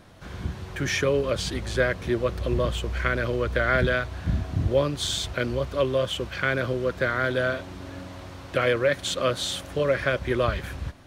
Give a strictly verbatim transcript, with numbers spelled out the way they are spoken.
to show us exactly what Allah subhanahu wa ta'ala wants and what Allah subhanahu wa ta'ala directs us for a happy life.